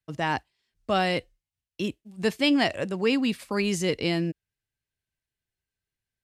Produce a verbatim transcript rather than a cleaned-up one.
of that. But it, the thing that the way we phrase it in